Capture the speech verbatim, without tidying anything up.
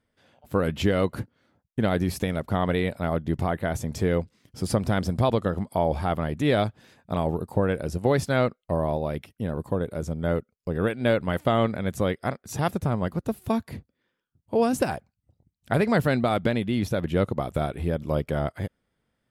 for a joke. You know, I do stand-up comedy and I would do podcasting too. So sometimes in public, I'll have an idea and I'll record it as a voice note, or I'll like, you know, record it as a note, like a written note in my phone. And it's like, I don't, it's half the time, like, what the fuck? What was that? I think my friend uh, Benny D used to have a joke about that. He had like, uh,